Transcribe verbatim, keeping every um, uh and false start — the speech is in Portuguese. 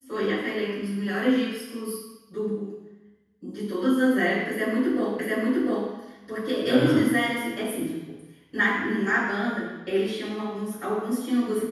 Foi, já foi eleito um dos melhores discos do de todas as épocas. É muito bom, é muito bom. Porque eles Aham. fizeram assim, é assim, tipo, na, na banda, eles tinham alguns, alguns tinham